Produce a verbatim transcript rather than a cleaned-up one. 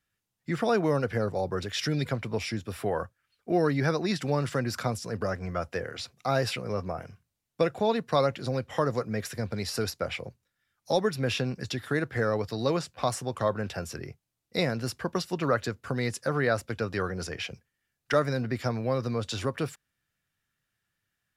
You've probably worn a pair of Allbirds extremely comfortable shoes before, or you have at least one friend who's constantly bragging about theirs. I certainly love mine. But a quality product is only part of what makes the company so special. Allbirds' mission is to create apparel with the lowest possible carbon intensity, and this purposeful directive permeates every aspect of the organization, driving them to become one of the most disruptive